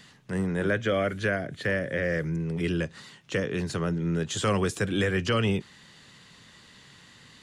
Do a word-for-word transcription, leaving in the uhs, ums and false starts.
Nella Georgia c'è ehm, il c'è, insomma ci sono queste le regioni